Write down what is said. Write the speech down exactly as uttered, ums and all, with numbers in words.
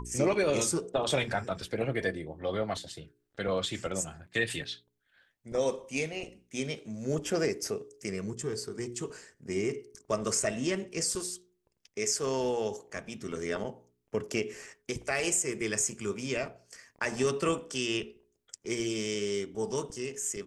No lo Sí, veo, eso, o sea, encantantes, pero es lo que te digo, lo veo más así. Pero sí, perdona, ¿qué decías? no, tiene, tiene mucho de eso, tiene mucho de eso. De hecho, de cuando salían esos, esos capítulos, digamos, porque está ese de la ciclovía, hay otro que eh, Bodoque se